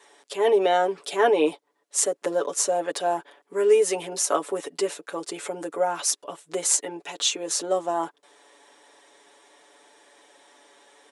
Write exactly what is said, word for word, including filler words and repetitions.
"Can he, man, can he?" said the little servitor, releasing himself with difficulty from the grasp of this impetuous lover.